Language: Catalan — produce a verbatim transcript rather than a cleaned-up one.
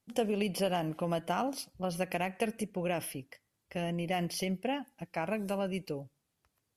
Comptabilitzaran com a tals les de caràcter tipogràfic, que aniran sempre a càrrec de l'editor.